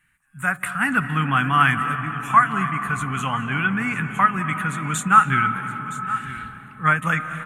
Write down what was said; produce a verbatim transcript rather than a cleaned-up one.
That kind of blew my mind, partly because it was all new to me, and partly because it was not new to me. Right? Like,